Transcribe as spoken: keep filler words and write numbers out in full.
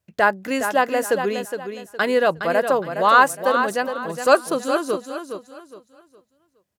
पिठाक Greece लागल्या सगळी आनी रब्बराचो वास तर म्हज्यान कसोच सोंसूं नजो.